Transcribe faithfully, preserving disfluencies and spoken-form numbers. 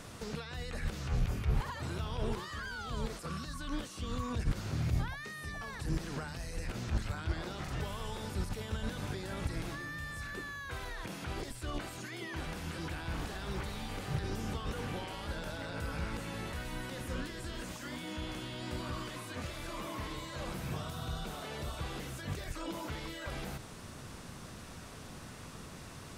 Glide along, it's a lizard machine. The ultimate ride, climbing up walls and scaling up buildings. It's so extreme, can dive down deep and move underwater. It's a lizard's dream. It's a Gekko-mobile. Whoa, it's a Gekko-mobile.